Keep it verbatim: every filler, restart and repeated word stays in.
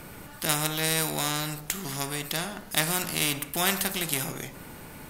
তাহলে one two হবে এটা। এখন এই পয়েন্ট থাকলে কি হবে?